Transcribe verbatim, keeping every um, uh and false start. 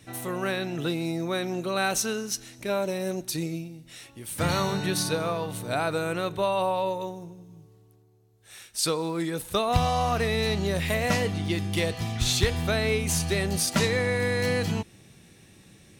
Friendly when glasses got empty, you found yourself having a ball. So you thought in your head you'd get shit-faced instead.